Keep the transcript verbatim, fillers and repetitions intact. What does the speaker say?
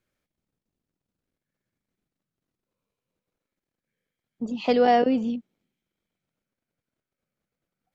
دي حلوة أوي دي.